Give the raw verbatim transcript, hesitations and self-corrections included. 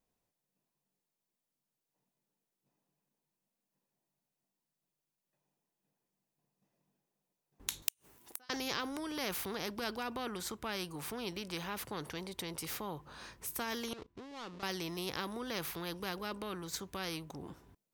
Ta ni amúlẹ̀ fún ẹgbẹ́ agbábọ́ọ̀lù Super Eagles fún ìdíje AFCON twenty twenty-four? Sterling Nwabali ni amúlẹ̀ fún ẹgbẹ́ agbábọ́ọ̀lù Super Eagles.